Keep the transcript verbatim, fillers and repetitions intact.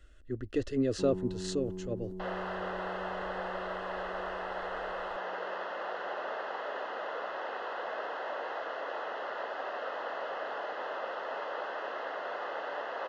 You'll be getting yourself into sore trouble.